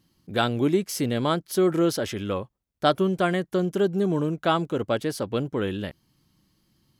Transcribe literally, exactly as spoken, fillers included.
गांगुलीक सिनेमांत चड रस आशिल्लो, तातूंत ताणें तंत्रज्ञ म्हणून काम करपाचें सपन पळयल्लें.